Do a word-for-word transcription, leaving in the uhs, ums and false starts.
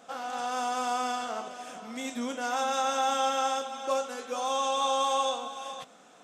میدونم با نگاه